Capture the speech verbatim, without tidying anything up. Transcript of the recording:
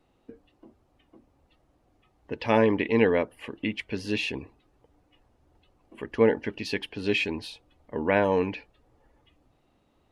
the time to interrupt for each position, for two hundred fifty-six positions around